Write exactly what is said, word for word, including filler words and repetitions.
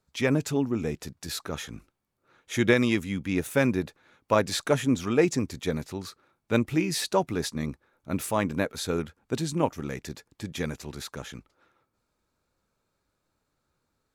Genital-related discussion. Should any of you be offended by discussions relating to genitals, then please stop listening and find an episode that is not related to genital discussion.